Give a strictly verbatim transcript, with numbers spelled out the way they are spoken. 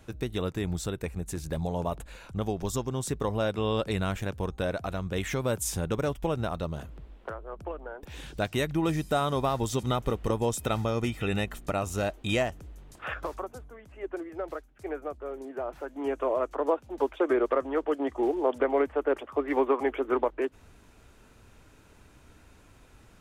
Před pěti lety museli technici zdemolovat. Novou vozovnu si prohlédl i náš reportér Adam Bejšovec. Dobré odpoledne, Adame. Krásné odpoledne. Tak jak důležitá nová vozovna pro provoz tramvajových linek v Praze je? No, pro cestující je ten význam prakticky neznatelný, zásadní je to ale pro vlastní potřeby dopravního podniku. Od demolice té předchozí vozovny před zhruba pět